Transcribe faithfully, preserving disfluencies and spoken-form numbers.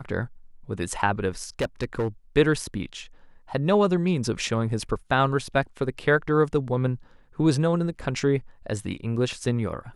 doctor, with his habit of skeptical, bitter speech, had no other means of showing his profound respect for the character of the woman who was known in the country as the English Senora.